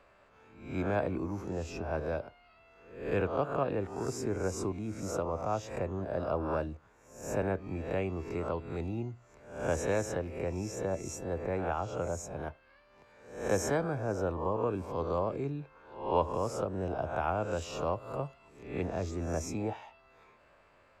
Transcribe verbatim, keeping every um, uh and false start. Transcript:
دماء الألوف من الشهداء. ارتقى إلى الكرسي الرسولي في سبعة عشر كانون الأول سنة مئتين وثلاثة وثمانين، فساس الكنيسة اثنتي عشر سنة. تسامى هذا البابا بالفضائل وقاس من الأتعاب الشاقة من أجل المسيح،